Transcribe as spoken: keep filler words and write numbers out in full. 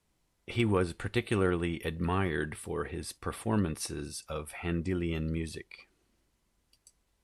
He was particularly admired for his performances of Handelian music.